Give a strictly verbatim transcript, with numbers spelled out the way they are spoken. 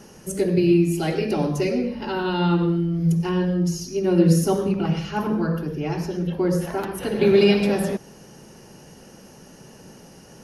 It's going to be slightly daunting, um, and you know, there's some people I haven't worked with yet, and of course that's going to be really interesting.